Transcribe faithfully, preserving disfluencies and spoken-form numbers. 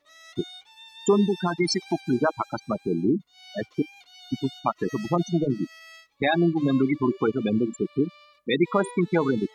쫀득하게 씹고 풀자 닭가슴살 젤리, 에스트 기프트파크에서 무선 충전기, 대한민국 면도기 도르코에서 면도기 세트, 메디컬 스킨케어 브랜드